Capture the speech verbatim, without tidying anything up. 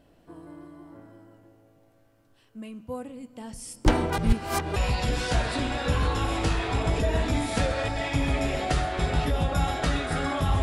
Me importas tú.